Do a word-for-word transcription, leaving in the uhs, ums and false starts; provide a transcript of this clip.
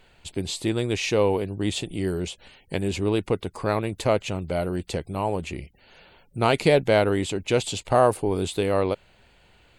has been stealing the show in recent years and has really put the crowning touch on battery technology. NiCad batteries are just as powerful as they are